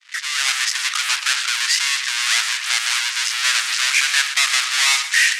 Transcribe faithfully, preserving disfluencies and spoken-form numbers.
écrire un laisser des commentaires sur le site ou à mettre un mot des emails en disant je n'aime pas ma voix,